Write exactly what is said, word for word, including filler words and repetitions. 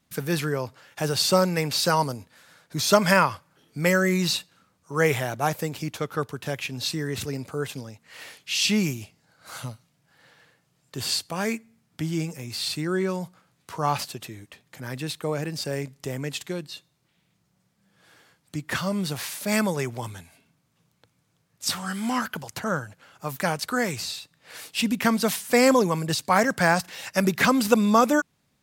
of Israel has a son named Salmon who somehow marries Rahab. I think he took her protection seriously and personally. She, despite being a serial prostitute, can I just go ahead and say damaged goods, becomes a family woman. It's a remarkable turn of God's grace. She becomes a family woman despite her past and becomes the mother